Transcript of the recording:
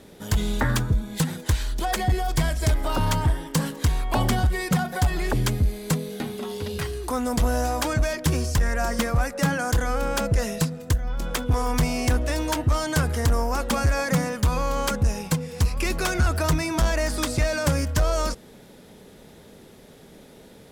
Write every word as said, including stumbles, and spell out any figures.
Tú eres lo que hace falta pa' una vida feliz. Cuando pueda volver quisiera llevarte a Los Roques. Mami, yo tengo un pana que no va a cuadrar el bote, que conozca mi madre, su cielo y todo.